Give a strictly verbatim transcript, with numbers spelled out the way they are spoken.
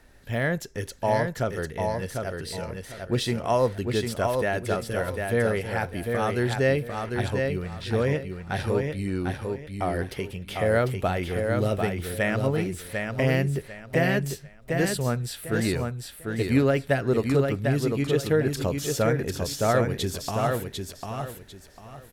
Parents, it's all Parents, covered, it's in, all this covered in this episode. Wishing all of the Wishing good stuff dads out there a very happy Father's Day. Father's I Day. hope you enjoy it. I hope you I hope you are taken care of by your loving families. And dads, this one's for you. If you like that little clip of music you just heard, it's called Sun is a Star, which is off.